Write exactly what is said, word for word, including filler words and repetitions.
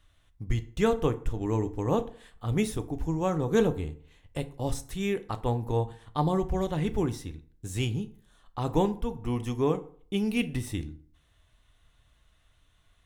বিত্তীয় তথ্যবোৰৰ ওপৰত আমি চকু ফুৰোৱাৰ লগে লগে এক অস্থিৰ আতংক আমাৰ ওপৰত আহি পৰিছিল যি আগন্তুক দুৰ্যোগৰ ইংগিত দিছিল।